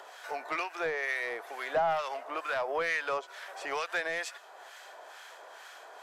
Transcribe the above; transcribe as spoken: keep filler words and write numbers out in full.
un club de jubilados, un club de abuelos, si vos tenés